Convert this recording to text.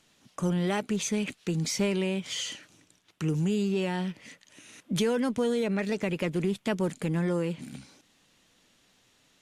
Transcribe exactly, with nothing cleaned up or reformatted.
con lápices, pinceles, plumillas. Yo no puedo llamarle caricaturista porque no lo es.